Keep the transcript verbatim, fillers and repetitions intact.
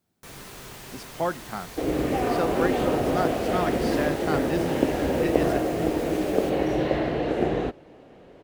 It's party time. Celebration. It's not, it's not like a sad time. This is, it is a